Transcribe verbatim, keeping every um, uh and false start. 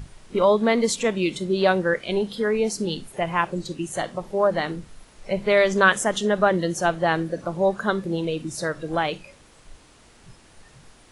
The old men distribute to the younger any curious meats that happen to be set before them, if there is not such an abundance of them that the whole company may be served alike.